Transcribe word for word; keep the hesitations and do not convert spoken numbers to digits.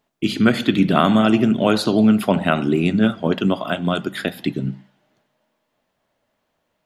Ich möchte die damaligen Äußerungen von Herrn Lehne heute noch einmal bekräftigen.